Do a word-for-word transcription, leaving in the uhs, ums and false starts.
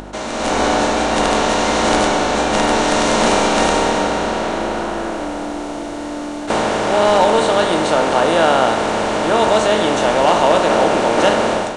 啊！我都想喺現場睇啊！如果我嗰時喺現場嘅話，後一定係好唔同啫。